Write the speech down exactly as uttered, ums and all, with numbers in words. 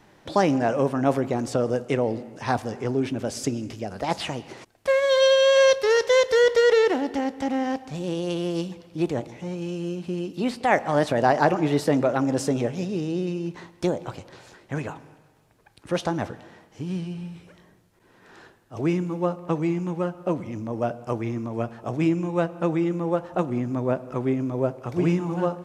playing that over and over again so that it'll have the illusion of us singing together. That's right. Hey, you do it. Hey, you start. Oh, that's right. I, I don't usually sing, but I'm going to sing here. Hey, do it. Okay, here we go. First time ever. Hey. A wee ma wa, a wee ma wa, a wee ma wa, a wee ma wa, a wee ma wa, a wee ma wa, a wee ma wa, a wee ma wa, a wee ma wa.